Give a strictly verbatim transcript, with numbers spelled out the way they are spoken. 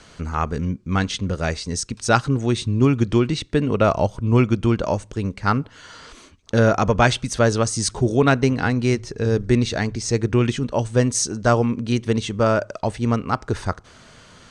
habe in manchen Bereichen. Es gibt Sachen, wo ich null geduldig bin oder auch null Geduld aufbringen kann. Äh, aber beispielsweise, was dieses Corona-Ding angeht, äh, bin ich eigentlich sehr geduldig. Und auch wenn es darum geht, wenn ich über auf jemanden abgefuckt